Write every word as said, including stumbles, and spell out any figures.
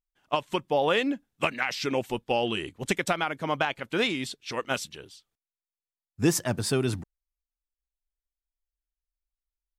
of football in the National Football League. We'll take a time out and come on back after these short messages. This episode is